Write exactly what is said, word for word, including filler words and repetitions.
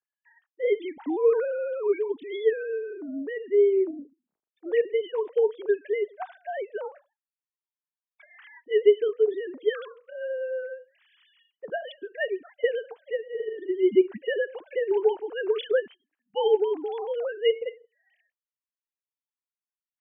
Et du coup, euh, aujourd'hui, euh, même, des, même des chansons qui me plaisent pas, par exemple, et des chansons que j'aime bien, euh, eh ben, je peux pas les écouter à n'importe quel, les écouter à n'importe quel moment, vraiment choisi. Bon moment, euh,